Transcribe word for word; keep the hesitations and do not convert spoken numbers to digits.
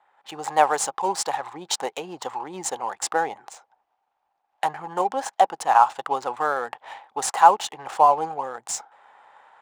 She was never supposed to have reached the age of reason or experience. And her noblest epitaph, it was averred, was couched in the following words: